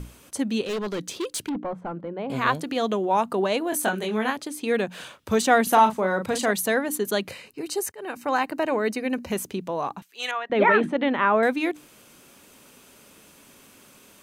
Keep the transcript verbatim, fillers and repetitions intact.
to be able to teach people something. They mm-hmm. have to be able to walk away with something. We're not just here to push our software or push our services. Like, you're just going to, for lack of better words, you're going to piss people off. You know, they yeah. wasted an hour of your